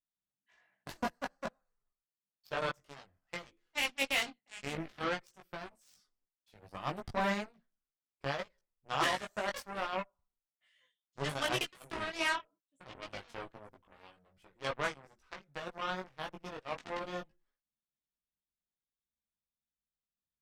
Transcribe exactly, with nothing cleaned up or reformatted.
Shout out to Kim. Hey, hey, hey, hey. In Eric's defense, she was on the plane. Okay? Not all the facts were out. Just let me get the story out. I love that joke over the grind, I'm sure. Yeah, right. It was a tight deadline. Had to get it uploaded.